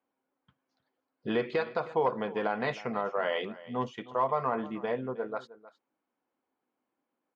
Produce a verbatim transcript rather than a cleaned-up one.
Le piattaforme della National Rail non si trovano al livello della strada.